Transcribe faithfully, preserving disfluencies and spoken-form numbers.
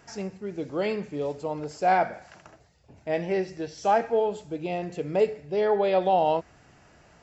passing through the grain fields on the Sabbath, and his disciples began to make their way along